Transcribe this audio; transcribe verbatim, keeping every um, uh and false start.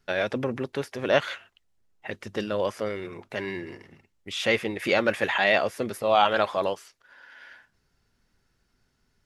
يعتبر بلوت تويست في الاخر. حته اللي هو اصلا كان مش شايف ان في امل في الحياه اصلا، بس هو عملها وخلاص.